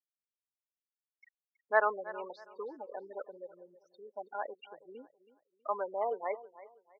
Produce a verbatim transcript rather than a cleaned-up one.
naar ondernemers toe, naar andere ondernemers toe, van ah, ik heb gezien, om een mij live